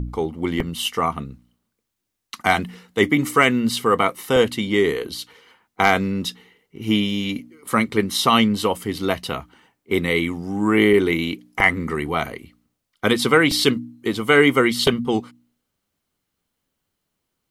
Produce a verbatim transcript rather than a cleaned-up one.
called William Strahan. And they've been friends for about thirty years. And he, Franklin, signs off his letter in a really angry way. And it's a very sim- it's a very, very simple